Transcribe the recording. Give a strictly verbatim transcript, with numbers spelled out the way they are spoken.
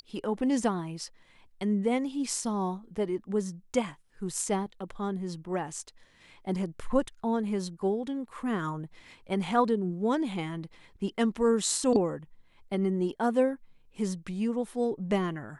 He opened his eyes, and then he saw that it was Death who sat upon his breast, and had put on his golden crown, and held in one hand the emperor's sword, and in the other his beautiful banner.